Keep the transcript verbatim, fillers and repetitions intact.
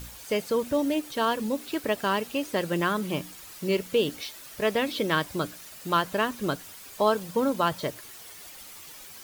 Sesotho में चार मुख्य प्रकार के सर्वनाम हैं: निरपेक्ष, प्रदर्शनात्मक, मात्रात्मक और गुणवाचक।